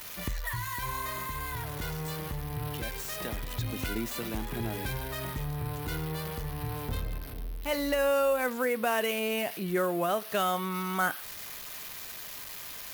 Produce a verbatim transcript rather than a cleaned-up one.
Get Stuffed with Lisa Lampanelli. Hello, everybody. You're welcome.